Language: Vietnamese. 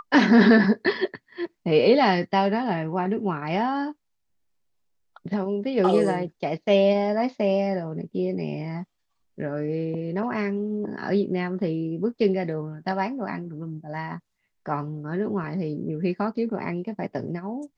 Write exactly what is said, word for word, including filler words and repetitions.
Thì ý là tao nói là qua nước ngoài á, không ví dụ như là Ừ. chạy xe lái xe đồ này kia nè, rồi nấu ăn ở Việt Nam thì bước chân ra đường là tao bán đồ ăn tùm lum tà la, còn ở nước ngoài thì nhiều khi khó kiếm đồ ăn cái phải tự nấu.